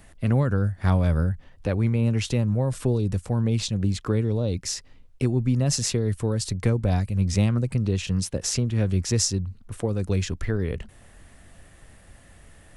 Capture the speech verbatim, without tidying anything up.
In order, however, that we may understand more fully the formation of these greater lakes, it will be necessary for us to go back and examine the conditions that seem to have existed before the glacial period.